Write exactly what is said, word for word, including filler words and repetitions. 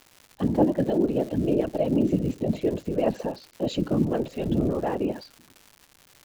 En cada categoria també hi ha premis i distincions diverses, així com mencions honoràries.